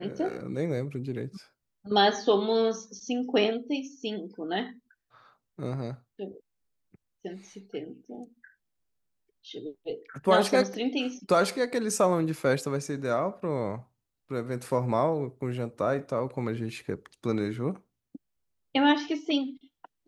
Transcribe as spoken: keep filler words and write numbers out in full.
É, eu nem lembro direito. Mas somos cinquenta e cinco, né? Aham. Uhum. cento e setenta. Deixa eu ver. Tu, Não, acha que é, trinta e cinco. Tu acha que aquele salão de festa vai ser ideal pro, pro evento formal, com jantar e tal, como a gente planejou? Eu acho que sim.